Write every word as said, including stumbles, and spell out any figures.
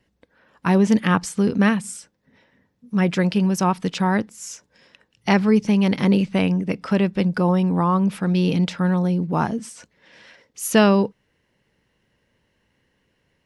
I was an absolute mess. My drinking was off the charts. Everything and anything that could have been going wrong for me internally was. So